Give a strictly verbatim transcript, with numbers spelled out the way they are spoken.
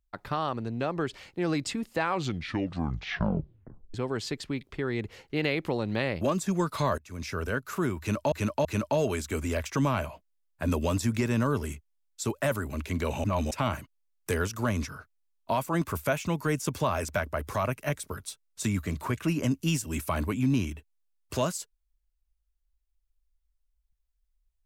dot com, and the numbers, nearly two thousand children over a six-week period in April and May. Ones who work hard to ensure their crew can can can always go the extra mile, and the ones who get in early so everyone can go home on time. There's Grainger, offering professional-grade supplies backed by product experts so you can quickly and easily find what you need. Plus,